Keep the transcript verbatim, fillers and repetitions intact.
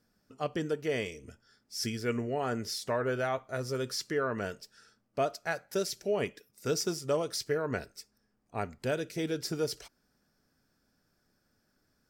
Up in the Game. Season one started out as an experiment, but at this point, this is no experiment. I'm dedicated to this podcast.